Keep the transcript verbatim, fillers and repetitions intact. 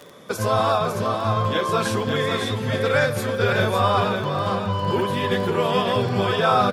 Як зашумить вітрець у дерева, у тілі кров моя.